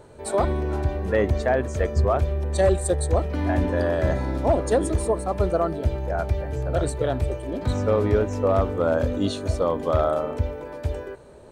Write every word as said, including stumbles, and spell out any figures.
What? The child sex work. Child sex work? And uh, oh, child sex work happens around here. Yeah, that is very unfortunate. So we also have uh, issues of uh,